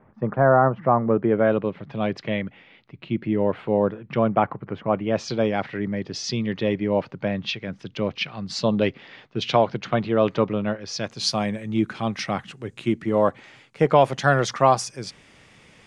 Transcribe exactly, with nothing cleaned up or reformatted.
Sinclair Armstrong will be available for tonight's game. The Q P R forward joined back up with the squad yesterday after he made his senior debut off the bench against the Dutch on Sunday. There's talk the twenty-year-old Dubliner is set to sign a new contract with Q P R. Kick-off at Turner's Cross is